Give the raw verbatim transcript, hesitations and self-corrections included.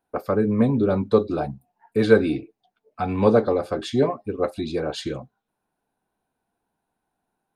preferentment durant tot l'any, és a dir, en mode calefacció i refrigeració.